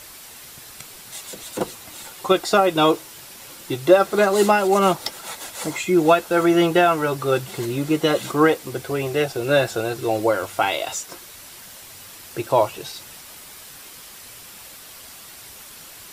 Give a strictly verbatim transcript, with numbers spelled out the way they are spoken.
Quick side note, you definitely might want to make sure you wipe everything down real good, because you get that grit in between this and this and it's going to wear fast. Be cautious.